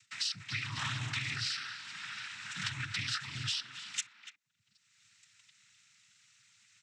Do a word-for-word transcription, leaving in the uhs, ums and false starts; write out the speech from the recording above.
Simply allow these to be things.